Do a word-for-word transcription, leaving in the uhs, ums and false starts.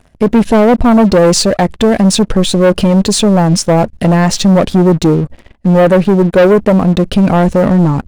It befell upon a day Sir Ector and Sir Percival came to Sir Launcelot, and asked him what he would do, and whether he would go with them unto King Arthur or not.